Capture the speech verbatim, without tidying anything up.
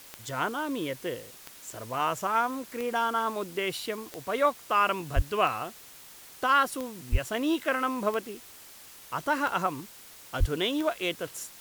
जानामि यत् सर्वासां क्रीडानाम् उद्देश्यम् उपयोक्तारं बद्ध्वा तासु व्यसनीकरणं भवति, अतः अहम् अधुनैव एतत्